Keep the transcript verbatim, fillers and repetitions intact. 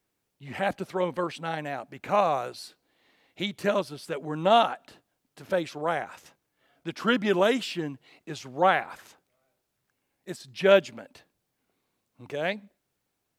You have to throw verse nine out because he tells us that we're not to face wrath. The tribulation is wrath. It's judgment. Okay?